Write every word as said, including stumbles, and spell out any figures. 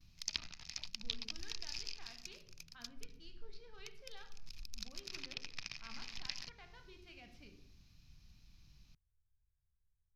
বইগুলোর দামের সাথে আমি যে কি খুশি হয়েছিলাম। বইগুলোই আমার সাতশো টাকা বেঁচে গেছে।